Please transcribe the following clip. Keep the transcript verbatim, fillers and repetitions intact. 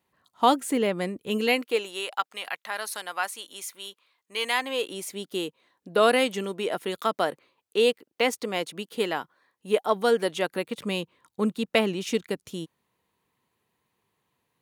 Hawke's eleven England کے لیے اپنے اٹھارہ سو نواسی عیسوی ننانوے عیسوی کے دورہ جنوبی افریقہ پر ایک ٹیسٹ میچ بھی کھیلا یہ اول درجہ کرکٹ میں ان کی پہلی شرکت تھی۔